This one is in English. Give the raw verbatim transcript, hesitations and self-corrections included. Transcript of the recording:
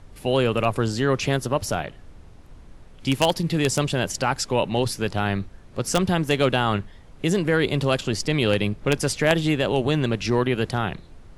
folio that offers zero chance of upside. Defaulting to the assumption that stocks go up most of the time, but sometimes they go down, isn't very intellectually stimulating, but it's a strategy that will win the majority of the time.